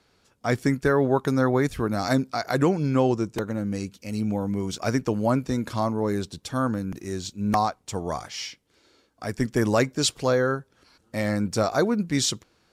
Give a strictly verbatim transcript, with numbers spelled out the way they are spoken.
I think they're working their way through it now. And I, I don't know that they're going to make any more moves. I think the one thing Conroy is determined is not to rush. I think they like this player, and uh, I wouldn't be surprised.